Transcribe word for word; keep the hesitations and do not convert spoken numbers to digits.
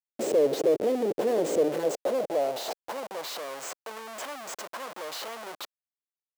message that Lemon Person has published, publishes, and intends to publish any